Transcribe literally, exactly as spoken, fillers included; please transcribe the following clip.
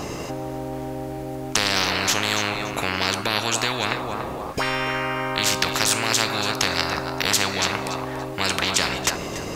un sonido con más bajos de wah, y si tocas más agudo te da ese wah más brillante.